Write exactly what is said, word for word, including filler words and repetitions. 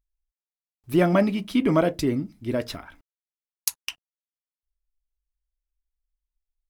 Dhiang' manigi kido marateng' gi rachar.